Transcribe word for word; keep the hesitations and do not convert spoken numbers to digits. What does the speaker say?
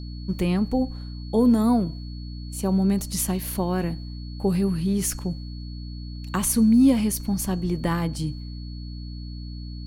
um tempo ou não, se é o momento de sair fora, correr o risco, assumir a responsabilidade